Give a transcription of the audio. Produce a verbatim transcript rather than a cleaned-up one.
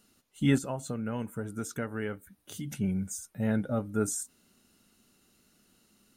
He is also known for his discovery of ketenes and of the